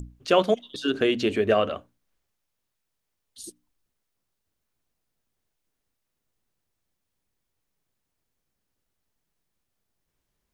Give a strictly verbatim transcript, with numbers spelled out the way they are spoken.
交通也是可以解决掉的。